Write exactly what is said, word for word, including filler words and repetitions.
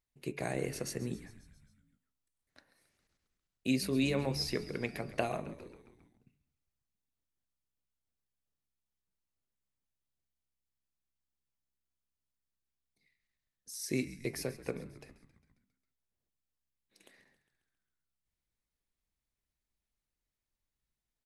que cae esa semilla. Y subíamos, siempre me encantaba. Sí, exactamente.